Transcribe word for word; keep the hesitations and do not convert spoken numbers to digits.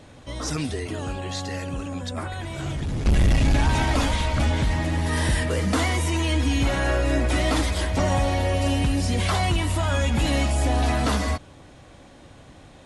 Someday you'll understand what I'm talking about. We're dancing in the open waves. You're hanging for a good time.